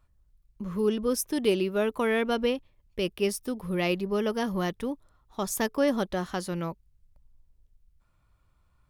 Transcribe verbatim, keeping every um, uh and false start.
ভুল বস্তু ডেলিভাৰ কৰাৰ বাবে পেকেজটো ঘূৰাই দিব লগা হোৱাটো সঁচাকৈয়ে হতাশাজনক।